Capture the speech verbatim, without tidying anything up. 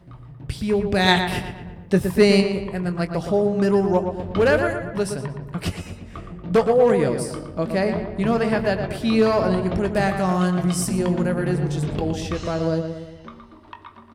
peel back the thing, and then like the whole middle roll, whatever. Listen, okay. The Oreos, okay? You know they have that peel, and then you can put it back on, reseal, whatever it is, which is bullshit, by the way.